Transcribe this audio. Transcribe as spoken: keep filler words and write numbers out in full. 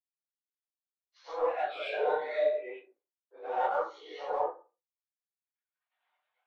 cent quatre-vingt-treize, vingt-six cents.